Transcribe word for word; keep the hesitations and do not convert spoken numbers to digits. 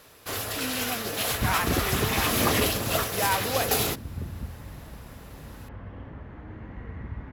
การยาวด้วย